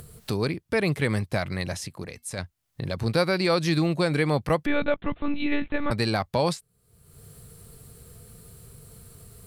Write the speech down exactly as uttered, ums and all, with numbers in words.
fattori per incrementarne la sicurezza. Nella puntata di oggi dunque andremo proprio ad approfondire il tema della post